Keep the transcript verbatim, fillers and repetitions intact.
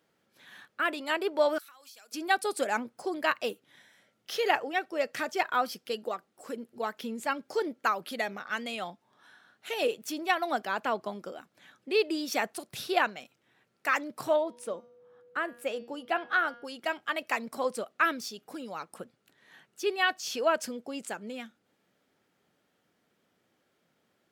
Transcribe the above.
阿玲啊，你无好笑，真正做侪人困甲下，起来有影规个脚趾后是加偌困偌轻松，困倒起来嘛安尼哦。嘿，真正拢会甲我斗广告啊！你离社足忝的，艰苦做，啊坐规工啊规工安尼艰苦做，暗时困偌困，即领树啊剩几十领。